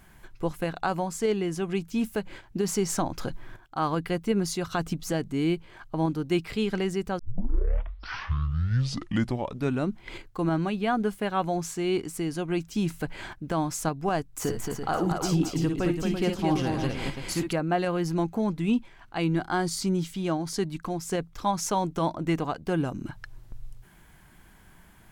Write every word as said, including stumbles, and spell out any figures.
pour faire avancer les objectifs de ces centres, a regretté M. Khatibzadeh avant de décrire les États les droits de l'homme comme un moyen de faire avancer ses objectifs dans sa boîte à outils de politique étrangère, ce qui a malheureusement conduit à une insignifiance du concept transcendant des droits de l'homme.